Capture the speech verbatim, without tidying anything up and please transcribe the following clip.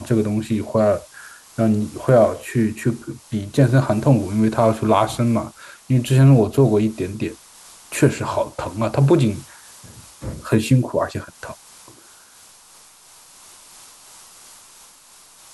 这个东西会要让你会要去去比健身还痛苦，因为它要去拉伸嘛。因为之前我做过一点点，确实好疼啊！它不仅很辛苦，而且很疼。